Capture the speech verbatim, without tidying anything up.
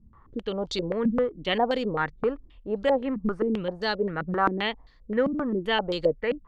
தொன்னூற்றி மூன்று ஜனவரி மார்ச்சில் இப்ராஹிம் ஹுசைன் மிர்சாவின் மகளான நூருன் நிசா பேகத்தை